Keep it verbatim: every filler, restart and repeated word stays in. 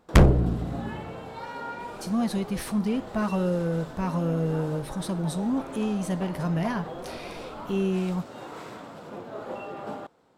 Sinon, elles ont été fondées par, euh, par euh, François Bonzon et Isabelle Grammer. Et